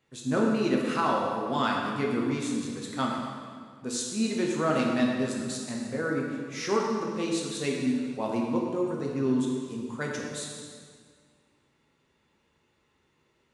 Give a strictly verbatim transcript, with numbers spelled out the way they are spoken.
There's no need of howl or whine to give the reasons of his coming. The speed of his running meant business, and Barry shortened the pace of Satan while he looked over the hills incredulous.